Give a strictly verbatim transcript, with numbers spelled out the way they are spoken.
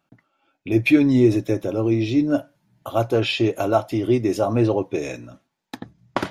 Les pionniers étaient à l'origine rattachés à l'artillerie des armées européennes.